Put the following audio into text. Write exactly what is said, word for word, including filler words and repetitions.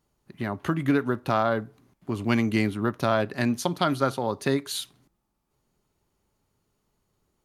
you know, pretty good at Riptide, was winning games with Riptide, and sometimes that's all it takes.